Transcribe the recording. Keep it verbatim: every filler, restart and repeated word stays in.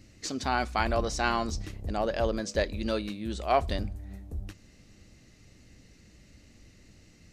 some time, find all the sounds and all the elements that you know you use often.